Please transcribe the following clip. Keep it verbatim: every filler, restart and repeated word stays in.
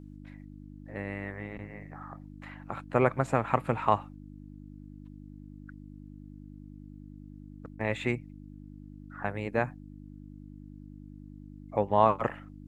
آه، اختار لك مثلا حرف الحاء. ماشي. حميدة. حمار.